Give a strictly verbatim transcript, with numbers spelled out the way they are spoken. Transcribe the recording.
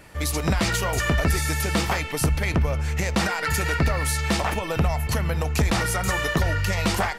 With nitro, addicted to the vapors of paper, hypnotic to the thirst of pulling off criminal capers. I know the cocaine crack